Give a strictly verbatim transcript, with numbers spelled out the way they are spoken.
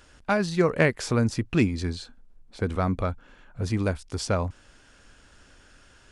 "As your Excellency pleases," said Vampa, as he left the cell.